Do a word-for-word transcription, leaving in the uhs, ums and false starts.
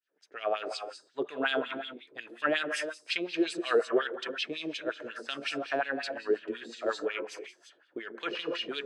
Straws. Look around you. In France, changes are at work to change our consumption patterns and reduce our waste. We are pushing to do it